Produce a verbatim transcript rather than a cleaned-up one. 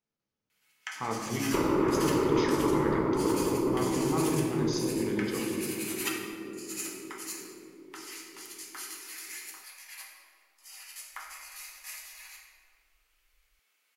Anzi, è stato cresciuto come cattolico, ma affermando di non essere più religioso.